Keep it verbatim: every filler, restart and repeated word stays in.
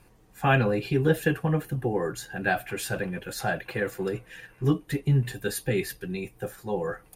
Finally he lifted one of the boards, and after setting it aside carefully, looked into the space beneath the floor.